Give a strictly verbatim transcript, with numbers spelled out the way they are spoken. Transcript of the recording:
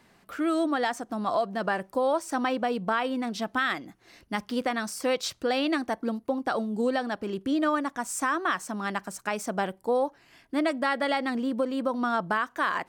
Crew mula sa tumaob na barko sa may baybayin ng Japan. Nakita ng search plane ang tatlumpung taong gulang na Pilipino na kasama sa mga nakasakay sa barko na nagdadala ng libo-libong mga baka at